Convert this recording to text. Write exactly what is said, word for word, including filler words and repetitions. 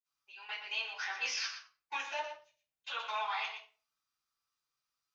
يوم اثنين وخميس وسبت ربما معايا.